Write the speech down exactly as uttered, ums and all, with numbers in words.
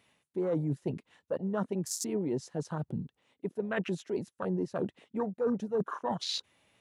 fear you think that nothing serious has happened. If the magistrates find this out, you'll go to the cross.